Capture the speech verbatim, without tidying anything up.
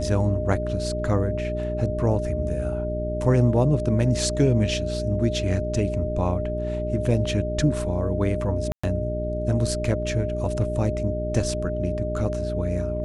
His own reckless courage had brought him there, for in one of the many skirmishes in which he had taken part, he ventured too far away from his men and was captured after fighting desperately to cut his way out.